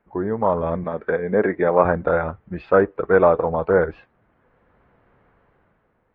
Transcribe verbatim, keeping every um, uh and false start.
kui Jumalanna energiavahendaja, mis aitab elada oma tões.